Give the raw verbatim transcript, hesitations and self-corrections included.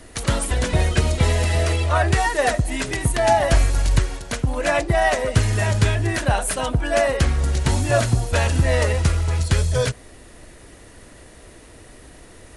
Au lieu de diviser, pour régner, il est venu rassembler, pour mieux gouverner.